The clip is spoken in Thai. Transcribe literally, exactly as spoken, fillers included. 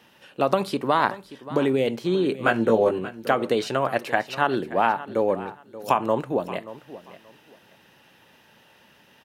เราต้องคิดว่าบริเวณที่มันโดน gravitational attraction หรือว่าโดนความโน้มถ่วงเนี่ย